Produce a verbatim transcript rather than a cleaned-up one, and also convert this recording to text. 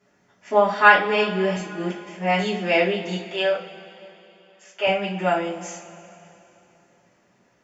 For hardware, you have to have very detailed schematic drawings.